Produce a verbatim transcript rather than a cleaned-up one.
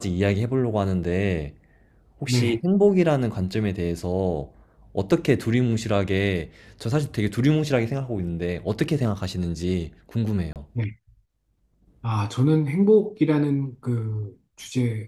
이야기 해보려고 하는데 혹시 네. 행복이라는 관점에 대해서 어떻게 두리뭉실하게 저 사실 되게 두리뭉실하게 생각하고 있는데 어떻게 생각하시는지 궁금해요. 네. 아, 저는 행복이라는 그 주제